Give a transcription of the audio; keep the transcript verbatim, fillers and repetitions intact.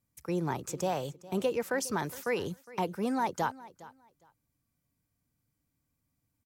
Greenlight today and get your first month free at greenlight dot com.